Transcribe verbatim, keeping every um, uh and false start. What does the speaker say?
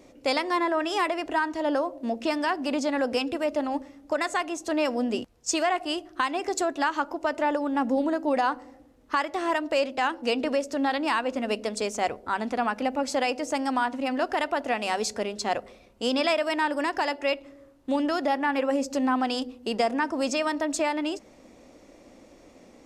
తెలంగాణలోని అడవి ప్రాంతాలలో ముఖ్యంగా గిరిజనుల గెంటివేతను కొనసాగిస్తూనే ఉంది. చివరికి అనేక చోట్ల హక్కుపత్రాలు ఉన్న భూములు కూడా హరితహారం పేరిట గెంటి వేస్తున్నారని ఆవేదన వ్యక్తం చేశారు. అనంతరం అఖిలపక్ష రైతు సంఘం ఆధ్వర్యంలో కరపత్రాన్ని ఆవిష్కరించారు. ఈ నెల ఇరవై నాలుగున కలెక్టరేట్ ముందు ధర్నా నిర్వహిస్తున్నామని, ఈ ధర్నాకు విజయవంతం చేయాలని